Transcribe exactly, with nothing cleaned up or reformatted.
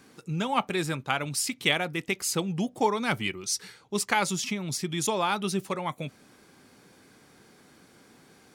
não apresentaram sequer a detecção do coronavírus. Os casos tinham sido isolados e foram acompanhados